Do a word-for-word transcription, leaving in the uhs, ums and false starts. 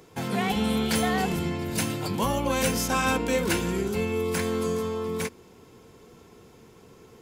I'm always happy with you.